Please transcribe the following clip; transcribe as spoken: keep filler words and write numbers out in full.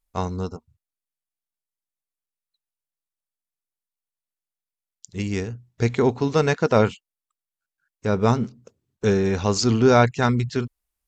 Anladım. İyi. Peki okulda ne kadar? Ya ben e, hazırlığı erken bitirdim.